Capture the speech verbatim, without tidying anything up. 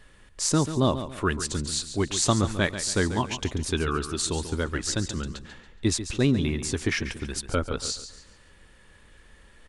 Self-love, for instance, which some affect so much to consider as the source of every sentiment, is plainly insufficient for this purpose.